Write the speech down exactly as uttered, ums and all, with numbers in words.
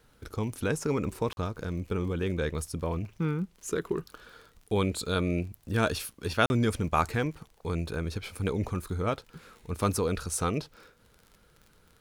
mitkommen. Vielleicht sogar mit einem Vortrag. Ähm, bin am Überlegen, da irgendwas zu bauen. Mhm, sehr cool. Und ähm, ja, ich, ich war noch nie auf einem Barcamp und ähm, ich habe schon von der Unconf gehört und fand es auch interessant.